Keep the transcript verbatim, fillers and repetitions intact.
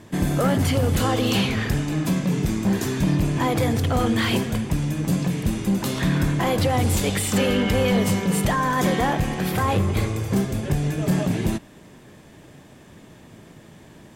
Went to a party, I danced all night. I drank sixteen beers and started up a fight.